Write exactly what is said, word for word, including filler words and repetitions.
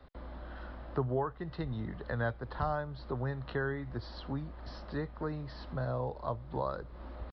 The war continued, and at the times the wind carried the sweet, sickly smell of blood.